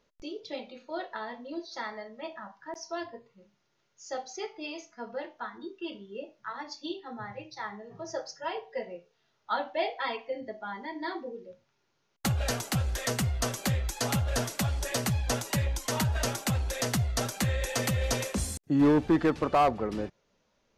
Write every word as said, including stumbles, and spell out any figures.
सी चौबीस our news channel में आपका स्वागत है। सबसे तेज खबर पाने के लिए आज ही हमारे चैनल को सब्सक्राइब करें और बेल आइकन दबाना ना भूलें। यूपी के प्रतापगढ़ में